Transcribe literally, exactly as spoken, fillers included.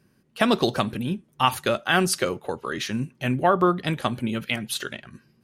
Chemical Company, Afca Ansco Corporation, and Warburg and Company of Amsterdam.